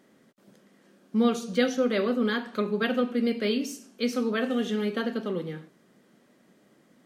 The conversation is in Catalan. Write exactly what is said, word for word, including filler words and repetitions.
Molts ja us haureu adonat que el govern del primer país és el govern de la Generalitat de Catalunya.